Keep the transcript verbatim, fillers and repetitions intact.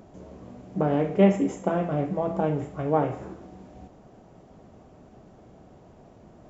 but I guess it's time I have more time with my wife